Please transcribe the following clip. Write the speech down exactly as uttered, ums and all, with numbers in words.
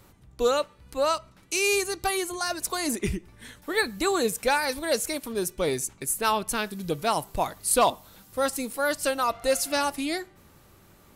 Boop, boop. Easy peasy lemon squeezy. We're gonna do this, guys. We're gonna escape from this place. It's now time to do the valve part. So, first thing first, turn off this valve here.